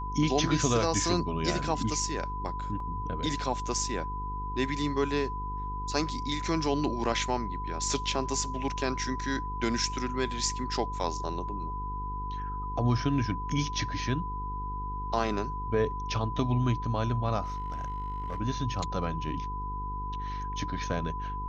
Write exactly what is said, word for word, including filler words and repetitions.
İlk zombi çıkış olarak düşün bunu yani. İlk haftası ya bak. Evet. İlk haftası ya. Ne bileyim böyle sanki ilk önce onunla uğraşmam gibi ya. Sırt çantası bulurken çünkü dönüştürülme riskim çok fazla, anladın mı? Ama şunu düşün. İlk çıkışın. Aynen. Ve çanta bulma ihtimalin var aslında yani. Bulabilirsin çanta bence ilk çıkışta yani.